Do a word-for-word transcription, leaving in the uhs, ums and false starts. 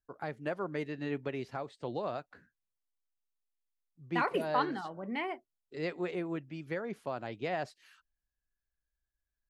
I've never made it anybody's house to look. That would be fun though, wouldn't it? It, it would be very fun, I guess.